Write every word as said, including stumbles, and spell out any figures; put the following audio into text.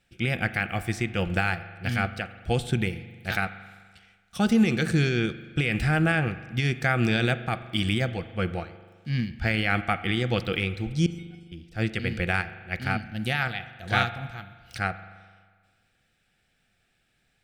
เลี่ยงอาการออฟฟิศซินโดรมได้นะครับจาก Post Today นะครับข้อที่หนึ่งก็คือเปลี่ยนท่านั่งยืดกล้ามเนื้อและปรับอิริยาบถบ่อยๆพยายามปรับอิริยาบถตัวเองทุกยี่สิบนาทีเท่าที่จะเป็นไปได้นะครับมันยากแหละแต่ว่าต้องทำครับ